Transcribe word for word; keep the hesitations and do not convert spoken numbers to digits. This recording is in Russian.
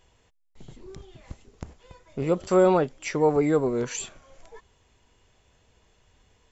еб твою мать чего выебываешься